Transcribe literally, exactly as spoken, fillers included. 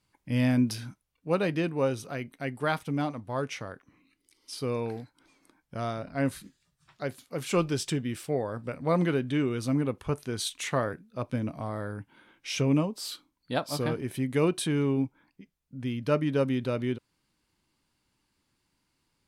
And what I did was I, I graphed them out in a bar chart. So uh, I've, I've, I've showed this to you before, but what I'm going to do is I'm going to put this chart up in our show notes. Yep. Okay. So if you go to the w w w